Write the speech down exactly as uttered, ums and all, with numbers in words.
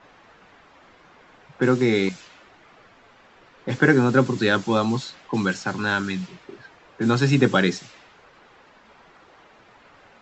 Espero que, espero que en otra oportunidad podamos conversar nuevamente, pues. No sé si te parece.